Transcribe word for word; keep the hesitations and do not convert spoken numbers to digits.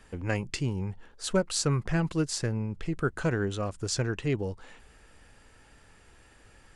of nineteen swept some pamphlets and paper cutters off the center table